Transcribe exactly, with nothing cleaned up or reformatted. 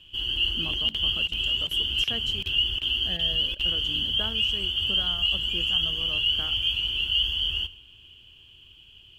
Mogą pochodzić od osób trzecich, rodziny dalszej, która odwiedza noworodka,